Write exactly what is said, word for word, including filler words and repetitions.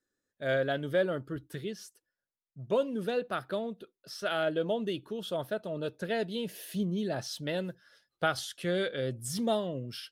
Euh, la nouvelle un peu triste. Bonne nouvelle, par contre, ça, le monde des courses, en fait, on a très bien fini la semaine parce que euh, dimanche,